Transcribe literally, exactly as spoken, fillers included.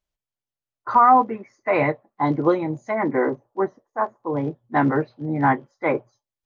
Carl B. Spaeth and William Sanders were successively members from the United States.